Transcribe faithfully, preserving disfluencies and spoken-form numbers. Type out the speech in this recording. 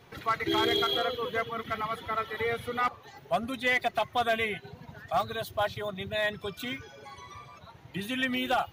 Party కార్యకర్తలకు హృదయపూర్వక నమస్కారం తెలియజేస్తున్నాం. బంద్ చేయక తప్పదని కాంగ్రెస్ పార్టీ నిర్ణయానికి వచ్చి డీజిల్ మీద